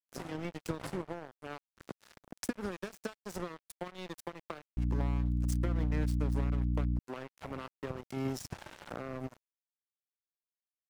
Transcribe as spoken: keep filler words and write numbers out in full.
So you'll need to drill two holes. Now, typically this duct is about twenty to twenty-five feet long. It's fairly new, so there's a lot of reflective light coming off the L E Ds. Um,